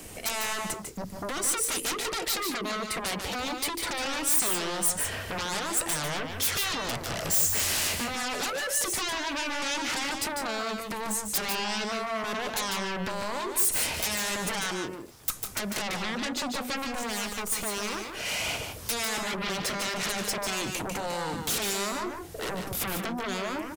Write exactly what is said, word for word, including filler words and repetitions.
And this is the introduction video to my paid tutorial series, Miles Hour Train Necklace. Now, in this tutorial, we're going to learn how to make these diamond little hour beads. And um, I've got a whole bunch of different examples here. And we're going to learn how to make the chain for the ring.